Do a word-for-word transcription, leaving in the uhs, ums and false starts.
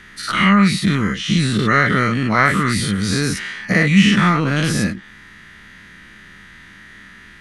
Carly Stewart, she's the director of Library Services at Houston Hospital Medicine.